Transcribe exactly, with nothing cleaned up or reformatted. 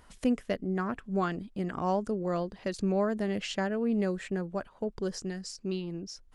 think that not one in all the world has more than a shadowy notion of what hopelessness means.